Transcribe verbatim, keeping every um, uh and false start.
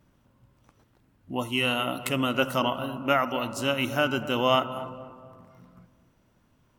وهي كما ذكر بعض أجزاء هذا الدواء